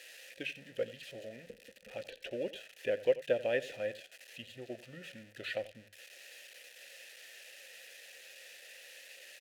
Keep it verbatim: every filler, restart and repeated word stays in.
In Überlieferungen hat Thoth, der Gott der Weisheit, die Hieroglyphen geschaffen.